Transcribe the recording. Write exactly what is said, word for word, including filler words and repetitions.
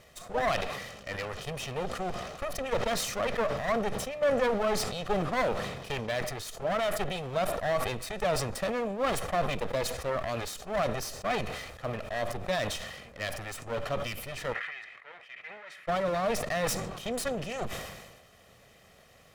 squad. And there were Kim Shin-ok, proved to be the best striker on the team, and there was Lee Gun-ho, came back to the squad after being left off in two thousand ten and was probably the best player on the squad despite coming off the bench. And after this World Cup, the future of goalkeeping was finalized as Kim Sung-gyu